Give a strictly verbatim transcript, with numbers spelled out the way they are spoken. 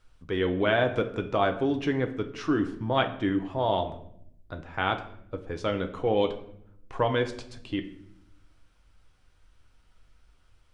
Be aware that the divulging of the truth might do harm, and had, of his own accord, promised to keep